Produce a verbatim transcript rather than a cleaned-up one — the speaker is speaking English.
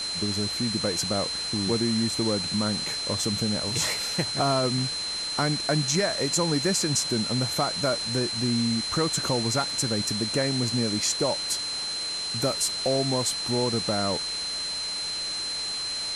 There was a few debates about mm. whether you used the word mank or something else. um, and and yet, it's only this incident and the fact that the, the protocol was activated, the game was nearly stopped, that's almost brought about